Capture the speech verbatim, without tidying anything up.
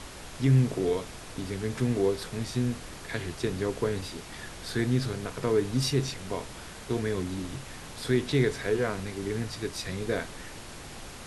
英国已经跟中国重新开始建交关系，所以你所拿到的一切情报都没有意义，所以这个才让那个零零七的前一代